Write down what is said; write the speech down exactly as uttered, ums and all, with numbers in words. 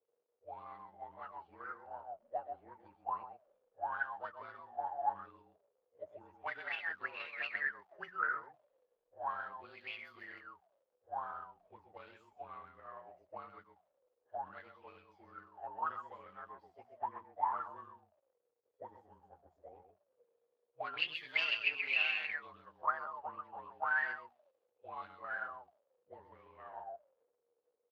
Well, I'm not here. That was your viewpoint. Well, but then, um, if he was able to do it a little quicker, well, we need to, well, his waist and, uh, extended for Medicaid to, I want to say another six hundred thousand citizens of the state. Well, we should really do that in the fall of twenty twenty-five, and, uh, there's a, uh,